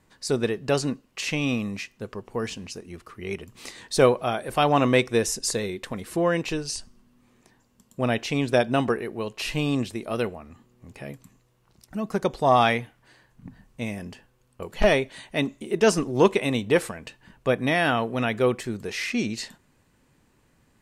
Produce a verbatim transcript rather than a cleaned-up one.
so that it doesn't change the proportions that you've created. So uh, if I want to make this, say, twenty-four inches, when I change that number, it will change the other one, okay? And I'll click Apply and OK. And it doesn't look any different, but now when I go to the sheet,